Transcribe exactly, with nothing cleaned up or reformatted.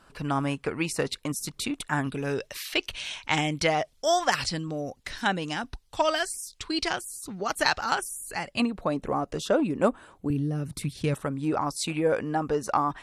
Economic Research Institute, Anglo F I C, and uh, all that and more coming up. Call us, tweet us, WhatsApp us at any point throughout the show. You know, we love to hear from you. Our studio numbers are